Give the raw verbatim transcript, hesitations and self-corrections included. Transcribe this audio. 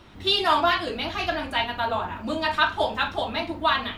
พี่น้องบ้านอื่นแม่งให้กำลังใจกันตลอดอ่ะมึงอะทับถมทับถมแม่งทุกวันอ่ะ